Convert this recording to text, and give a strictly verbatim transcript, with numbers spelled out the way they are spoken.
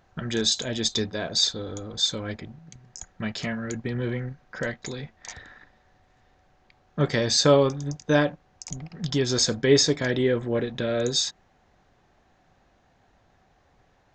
I'm just I just did that so so I could my camera would be moving correctly. Okay, so th that gives us a basic idea of what it does.